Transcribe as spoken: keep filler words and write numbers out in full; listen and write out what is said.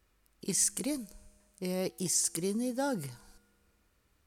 Iskrin. Det er Iskrin i dag.